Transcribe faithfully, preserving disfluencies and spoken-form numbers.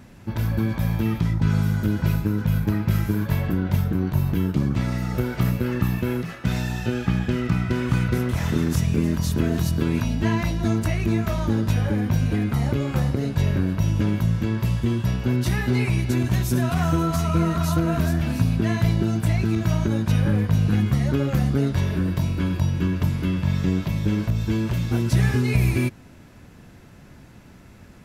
Galaxy Express three nine will take you on a journey, a never-ending journey. A journey to the stars. Galaxy Express three nine will take you on a journey, a never-ending journey. A journey.